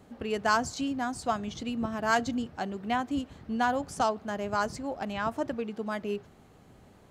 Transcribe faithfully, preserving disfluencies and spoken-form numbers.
પ્રિયદાસજીના સ્વામી શ્રી મહારાજની અનુજ્ઞાથી નારોગ સાઉથના રહેવાસીઓ અને આફત પીડિતો માટે